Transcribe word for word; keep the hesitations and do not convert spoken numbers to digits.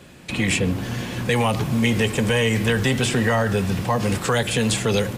They want me to convey their deepest regard to the Department of Corrections for their